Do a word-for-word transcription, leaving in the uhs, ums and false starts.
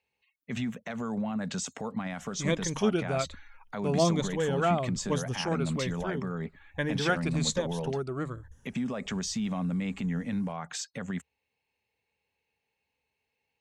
If you've ever wanted to support my efforts with this podcast, I would be so grateful if you'd consider adding them to your library and he directed his steps toward the river. If you'd like to receive On the Make in your inbox every